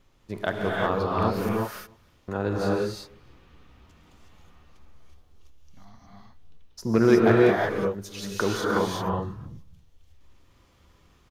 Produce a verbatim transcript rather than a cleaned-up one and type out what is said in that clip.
Using ectoplasm. That is. It's literally ectoplasm. It's just ghost chromosome.